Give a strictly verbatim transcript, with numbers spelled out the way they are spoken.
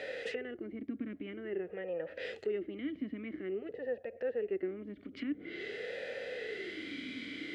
Suena el concierto para piano de Rachmaninoff, cuyo final se asemeja en muchos aspectos al que acabamos de escuchar.